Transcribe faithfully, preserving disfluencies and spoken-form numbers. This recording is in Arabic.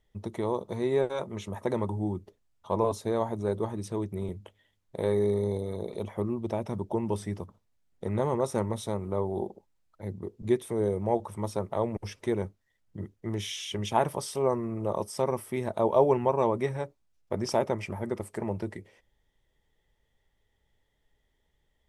منطقي اه، هي مش محتاجة مجهود. خلاص، هي واحد زائد واحد يساوي اتنين. آه، الحلول بتاعتها بتكون بسيطة. انما مثلا مثلا لو جيت في موقف مثلا او مشكلة، م- مش مش عارف اصلا اتصرف فيها، او اول مرة اواجهها، فدي ساعتها مش محتاجة تفكير منطقي.